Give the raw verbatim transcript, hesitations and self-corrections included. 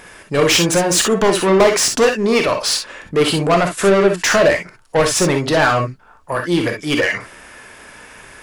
Notions and scruples were like split needles, making one afraid of treading, or sitting down, or even eating.